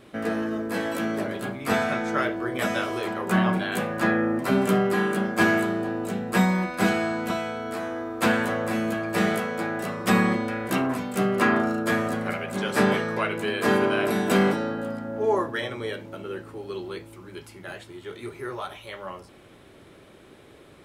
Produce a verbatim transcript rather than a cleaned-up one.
Yeah, you can kind of try to bring out that lick around that. Kind of adjusting it quite a bit for that. Or randomly another cool little lick through the tune actually. You'll, you'll hear a lot of hammer-ons.